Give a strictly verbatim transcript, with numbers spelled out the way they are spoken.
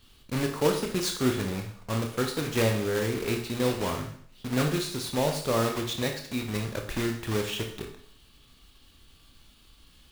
In the course of his scrutiny, on the first of January, eighteen oh one, he noticed a small star which next evening appeared to have shifted.